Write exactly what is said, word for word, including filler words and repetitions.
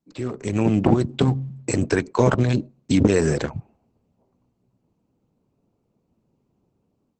en un dueto entre Cornell y Vedder.